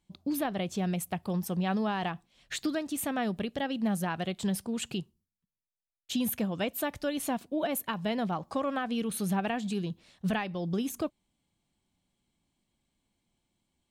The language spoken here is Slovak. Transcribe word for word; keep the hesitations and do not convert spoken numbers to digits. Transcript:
uzavretia mesta koncom januára. Študenti sa majú pripraviť na záverečné skúšky. Čínskeho vedca, ktorý sa v ú es á venoval koronavírusu, zavraždili. Vraj bol blízko